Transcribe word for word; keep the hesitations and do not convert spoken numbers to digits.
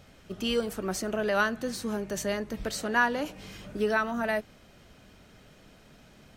Información relevante en sus antecedentes personales, llegamos a la